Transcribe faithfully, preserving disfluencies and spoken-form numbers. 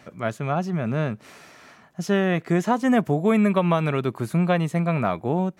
말씀을 하시면은 사실 그 사진을 보고 있는 것만으로도 그 순간이 생각나고